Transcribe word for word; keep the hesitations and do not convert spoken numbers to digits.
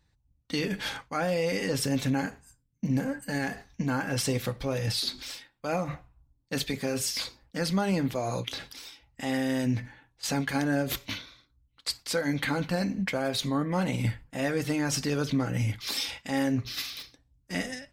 Do, why is the internet n- uh, not a safer place? Well, it's because there's money involved, and some kind of certain content drives more money. Everything has to do with money. And